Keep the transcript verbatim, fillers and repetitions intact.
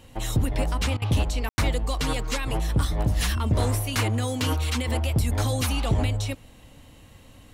Whip it up in the kitchen, I should've got me a Grammy. uh, I'm bossy, you know me, never get too cozy, don't mention